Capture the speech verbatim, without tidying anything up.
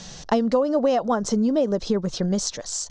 I am going away at once, and you may live here with your mistress.